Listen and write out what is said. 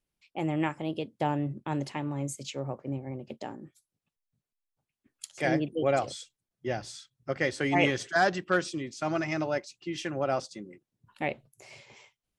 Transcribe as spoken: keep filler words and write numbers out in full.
and they're not going to get done on the timelines that you were hoping they were going to get done. So okay, what else? Yes. Okay, so you All need right. a strategy person, you need someone to handle execution. What else do you need? All right.